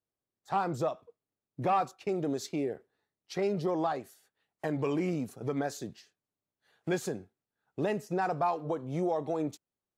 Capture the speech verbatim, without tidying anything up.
Time's up. God's kingdom is here. Change your life and believe the message. Listen, Lent's not about what you are going to